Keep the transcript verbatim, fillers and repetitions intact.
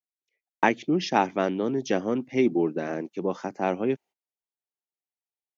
اکنون شهروندان جهان پی برده‌اند که با خطرهای